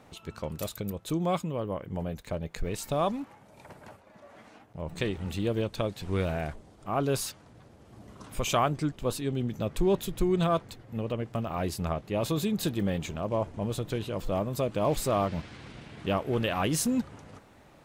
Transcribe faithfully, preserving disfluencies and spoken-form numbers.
nicht bekommen. Das können wir zumachen, weil wir im Moment keine Quest haben. Okay, und hier wird halt uah, alles verschandelt, was irgendwie mit Natur zu tun hat, nur damit man Eisen hat. Ja, so sind sie, die Menschen. Aber man muss natürlich auf der anderen Seite auch sagen, ja, ohne Eisen